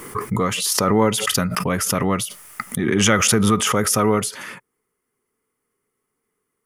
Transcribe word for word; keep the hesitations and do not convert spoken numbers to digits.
gosto de Star Wars, portanto Lego Star Wars, já gostei dos outros Lego Star Wars.